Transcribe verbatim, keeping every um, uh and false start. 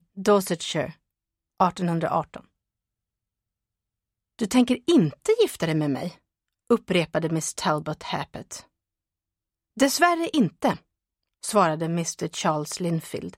Dorsetshire, arton arton. Du tänker inte gifta dig med mig, upprepade Miss Talbot häpet. Dessvärre inte, svarade mister Charles Linfield